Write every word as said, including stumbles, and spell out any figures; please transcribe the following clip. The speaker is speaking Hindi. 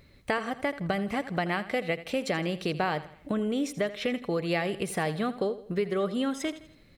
ताह तक बंधक बनाकर रखे जाने के बाद उन्नीस दक्षिण कोरियाई ईसाइयों को विद्रोहियों से